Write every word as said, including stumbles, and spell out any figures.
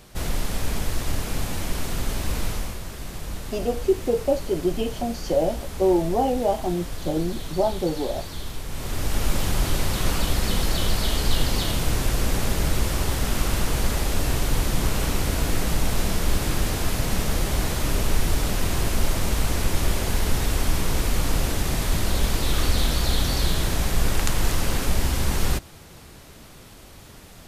Il occupe le poste de défenseur au Wolverhampton Wanderers.